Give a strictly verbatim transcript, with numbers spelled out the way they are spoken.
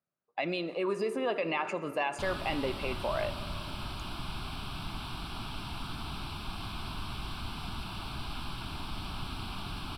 I mean, it was basically like a natural disaster, and they paid for it.